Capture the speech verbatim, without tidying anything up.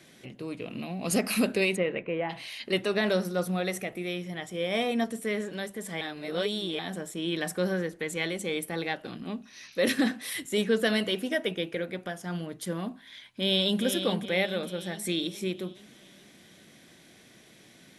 el tuyo, ¿no? O sea, como tú dices, de que ya le tocan los, los muebles que a ti te dicen así, hey, no te estés, no estés ahí, me doy y haz así las cosas especiales y ahí está el gato, ¿no? Pero sí, justamente, y fíjate que creo que pasa mucho, eh, incluso con perros, o sea, sí, sí, tú